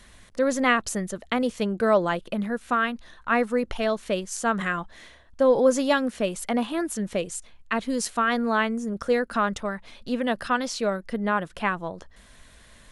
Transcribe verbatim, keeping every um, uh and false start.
There was an absence of anything girl-like in her fine, ivory-pale face somehow, though it was a young face and a handsome face, at whose fine lines and clear contour even a connoisseur could not have cavilled.